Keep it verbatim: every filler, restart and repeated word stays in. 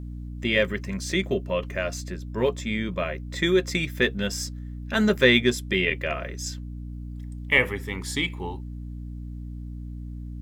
The Everything Sequel podcast is brought to you by Tuity Fitness and the Vegas Beer Guys. Everything Sequel